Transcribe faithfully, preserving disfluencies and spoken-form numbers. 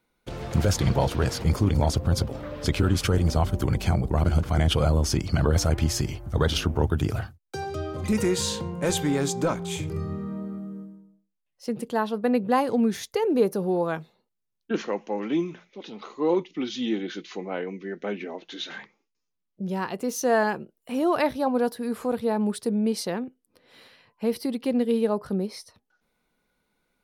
Investing involves risk, including loss of principal. Securities trading is offered through an account with Robinhood Financial L L C, member S I P C, a registered broker-dealer. Dit is S B S Dutch. Sinterklaas, wat ben ik blij om uw stem weer te horen. Juffrouw Paulien, wat een groot plezier is het voor mij om weer bij jou te zijn. Ja, het is uh, heel erg jammer dat we u vorig jaar moesten missen. Heeft u de kinderen hier ook gemist?